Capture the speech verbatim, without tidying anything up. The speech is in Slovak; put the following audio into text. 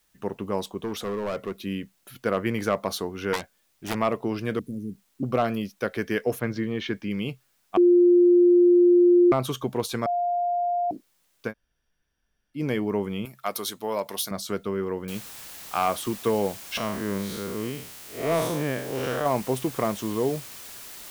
Portugalsku, to už sa hovorilo aj proti, teda v iných zápasoch, že, že Maroko už nedokáže ubrániť také tie ofenzívnejšie týmy a Francúzsko proste má ten inej úrovni a to si povedal proste na svetovej úrovni a sú to ja, ja mám postup Francúzov